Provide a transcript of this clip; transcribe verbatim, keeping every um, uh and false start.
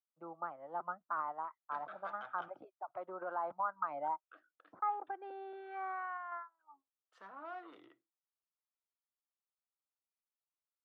ดูใหม่แล้วละมั้งตายแล้วตายแล้วฉันต้องนั่งทำไม่ชินกลับไปดูโดราเอมอนใหม่แล้วใช่เปล่าเนี่ยใช่